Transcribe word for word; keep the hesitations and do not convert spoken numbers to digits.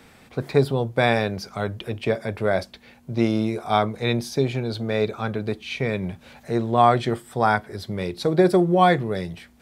platysmal bands are addressed. The, um, an incision is made under the chin. A larger flap is made. So there's a wide range.